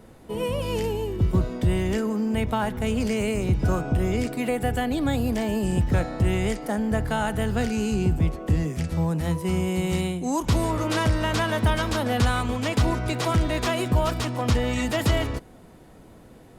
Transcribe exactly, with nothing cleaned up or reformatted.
உற்று உன்னை பார்க்கையிலே தொற்று கிடைத்த தனிமையினை கற்று தந்த காதல் வழி விட்டு போனதே. ஊர் கூடும் நல்ல நல்ல தளங்கள் எல்லாம் உன்னை கூட்டிக் கொண்டு கை கோர்த்து கொண்டு இதை